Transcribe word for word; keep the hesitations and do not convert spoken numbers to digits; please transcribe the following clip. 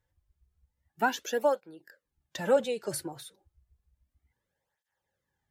Wasz przewodnik, czarodziej kosmosu.